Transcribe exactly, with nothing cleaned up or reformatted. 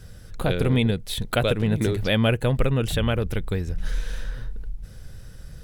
quatro uh, minutos. quatro minutos. minutos. É Marcão para não lhe chamar outra coisa.